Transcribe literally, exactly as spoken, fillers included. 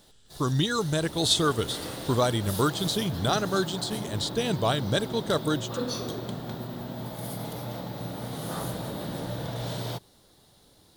Premier Medical Service, providing emergency, non-emergency, and standby medical coverage.